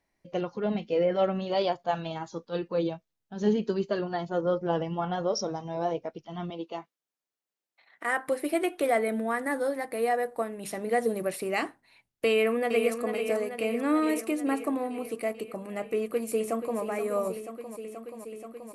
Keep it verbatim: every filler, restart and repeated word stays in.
Te lo juro, me quedé dormida y hasta me azotó el cuello. No sé si tuviste alguna de esas dos, la de Moana dos o la nueva de Capitán América. Ah, pues fíjate que la de Moana dos la quería ver con mis amigas de universidad, pero una de ellas comentó de que no, es que es más como un musical que como una película y se son como varios